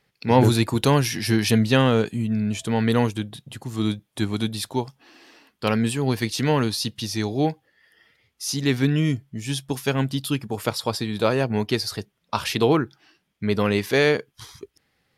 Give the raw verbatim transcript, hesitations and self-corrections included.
Moi, en Le... vous écoutant, je, je, j'aime bien euh, une justement un mélange de, de, du coup, vos, de vos deux discours, dans la mesure où effectivement le C P zéro, s'il est venu juste pour faire un petit truc et pour faire se froisser du derrière, bon ok, ce serait archi drôle, mais dans les faits, pff,